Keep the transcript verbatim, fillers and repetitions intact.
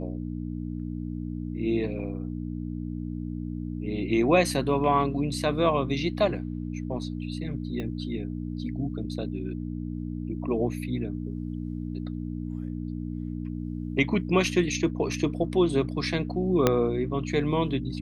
Et, euh, et, et ouais, ça doit avoir un goût, une saveur végétale, je pense. Tu sais, un petit, un petit, un petit goût comme ça de, de chlorophylle un peu. Peut-être. Ouais. Écoute, moi je te, je te, pro- je te propose le prochain coup euh, éventuellement de discuter.